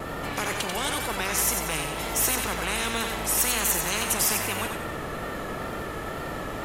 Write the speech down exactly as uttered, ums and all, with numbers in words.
para que o ano comece bem, sem problema, sem acidentes. Eu sei que tem muito